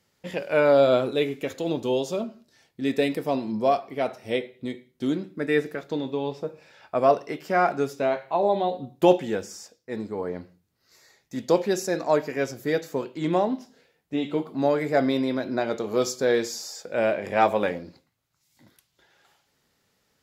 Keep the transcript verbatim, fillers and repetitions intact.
Uh, liggen kartonnen dozen. Jullie denken van, wat gaat hij nu doen met deze kartonnen dozen? Ah, wel, ik ga dus daar allemaal dopjes in gooien. Die dopjes zijn al gereserveerd voor iemand die ik ook morgen ga meenemen naar het rusthuis uh, Ravelijn.